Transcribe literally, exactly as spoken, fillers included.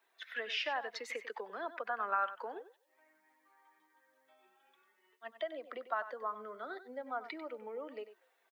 ஃப்ரெஷ்ஷாக அரைச்சி சேர்த்துக்கோங்க, அப்போ தான் நல்லாயிருக்கும். மட்டன் எப்படி பார்த்து வாங்கணுன்னா இந்த மாதிரி ஒரு முழு லெக்